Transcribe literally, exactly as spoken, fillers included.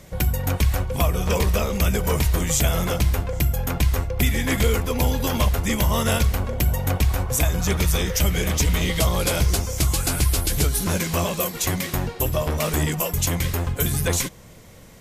Vardı oradan Ali boş kuşağına, birini gördüm oldum ak divane. Zence kızı kömür kimi gare, gözleri badam kimi, dodakları bal kimi, özdeşim